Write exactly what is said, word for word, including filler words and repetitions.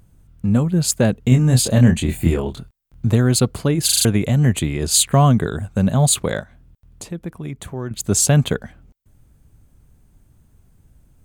Notice that in this energy field, there is a place where the energy is stronger than elsewhere, typically towards the center.